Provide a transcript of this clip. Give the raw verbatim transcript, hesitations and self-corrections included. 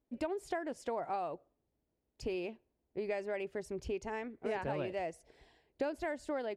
don't start a store. Oh, tea. Are you guys ready for some tea time? I'm yeah. going to tell you this. Don't start a store like